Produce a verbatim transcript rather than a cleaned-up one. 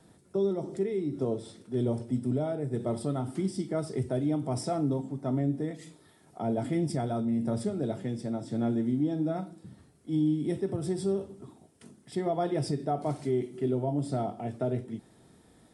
Todos los créditos de los titulares de personas físicas estarían pasando justamente a la agencia, a la administración de la Agencia Nacional de Vivienda, y este proceso lleva varias etapas que, que lo vamos a, a estar explicando.